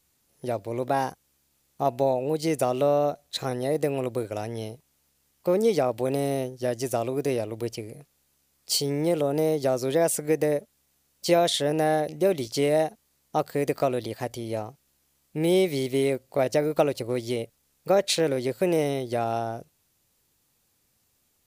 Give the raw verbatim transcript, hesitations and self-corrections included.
要不了吧？啊，不，我去找了常年的我了不个了呢。过年要不呢，要去找了的要了不这个。去年了呢，要做这是个的，假使呢料理节，啊，可的搞了离开的呀。没为为国家个搞了这个嘢，我吃了以后呢，也。